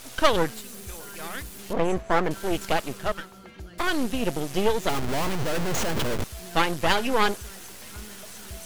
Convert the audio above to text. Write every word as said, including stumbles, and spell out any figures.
Colored two-door yarn. Rain Farm and Fleet's got you covered. Unbeatable deals on lawn and garden center. Find value on